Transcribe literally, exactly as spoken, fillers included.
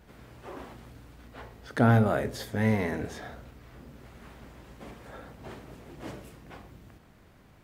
Skylights, fans.